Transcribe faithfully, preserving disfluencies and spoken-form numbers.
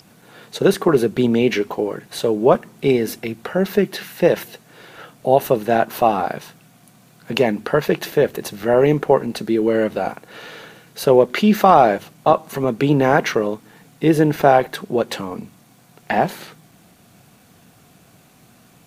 So this chord is a B major chord. So what is a perfect fifth off of that five? Again, perfect fifth. It's very important to be aware of that. So a P five up from a B natural is in fact what tone? F?